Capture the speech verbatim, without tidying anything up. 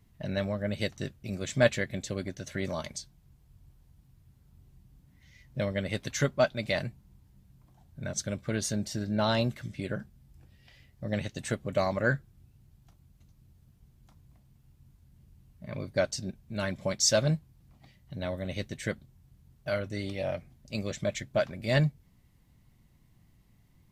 and then we're going to hit the English metric until we get the three lines. Then we're going to hit the trip button again, and that's going to put us into the nine computer. We're going to hit the trip odometer, and we've got to nine point seven. And now we're going to hit the trip or the uh, English metric button again,